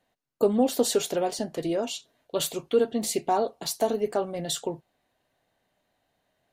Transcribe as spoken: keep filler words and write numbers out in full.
Com molts dels seus treballs anteriors, l'estructura principal està radicalment esculpida.